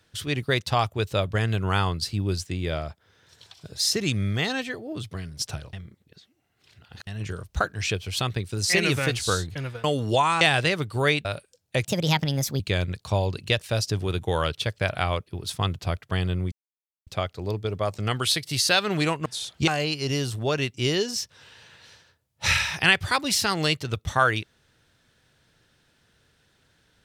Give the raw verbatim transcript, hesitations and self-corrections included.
So we had a great talk with uh, Brandon Rounds. He was the uh, city manager. What was Brandon's title? Manager of partnerships or something for the city and of events. Fitchburg. And events. Oh, wow. Yeah, they have a great uh, activity happening this weekend called Get Festive with Agora. Check that out. It was fun to talk to Brandon. We talked a little bit about the number sixty-seven. We don't know why it is what it is. And I probably sound late to the party.